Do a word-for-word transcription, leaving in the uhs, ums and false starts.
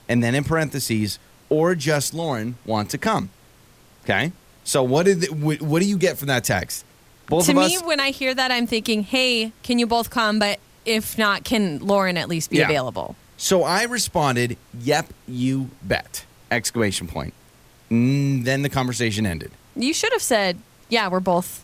and then in parentheses, or just Lauren want to come. Okay? So what did the, what, what do you get from that text? Both to of me, us? When I hear that, I'm thinking, hey, can you both come? But if not, can Lauren at least be yeah. available? So I responded, yep, you bet, exclamation point. Mm, then the conversation ended. You should have said, yeah, we're both